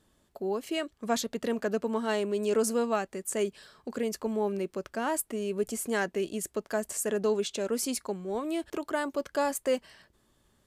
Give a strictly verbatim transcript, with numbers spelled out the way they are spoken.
Кофі. Ваша підтримка допомагає мені розвивати цей українськомовний подкаст і витісняти із подкаст-середовища російськомовні True Crime подкасти.